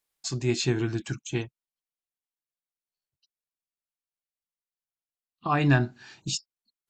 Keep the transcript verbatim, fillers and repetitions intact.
diye çevrildi Türkçe'ye. Aynen. İşte